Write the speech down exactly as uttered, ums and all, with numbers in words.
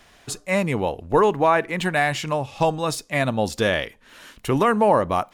annual Worldwide International Homeless Animals Day. To learn more about